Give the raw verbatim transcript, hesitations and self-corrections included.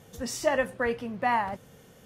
The set of Breaking Bad.